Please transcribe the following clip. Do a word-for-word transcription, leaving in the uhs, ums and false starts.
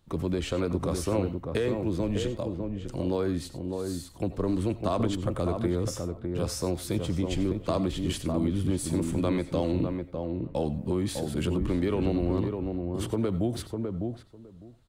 que eu vou deixar na educação, é a inclusão digital. Então nós, nós compramos um tablet para cada criança, já são cento e vinte mil tablets distribuídos do ensino fundamental um ao dois, ou seja, do primeiro ao nono ano. Os Chromebooks,